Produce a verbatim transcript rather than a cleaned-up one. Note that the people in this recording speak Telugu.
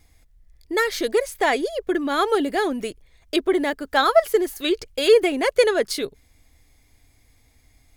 నా షుగర్ స్థాయి ఇప్పుడు మామూలుగా ఉంది, ఇప్పుడు నాకు కావలసిన స్వీట్ ఏదైనా తినవచ్చు.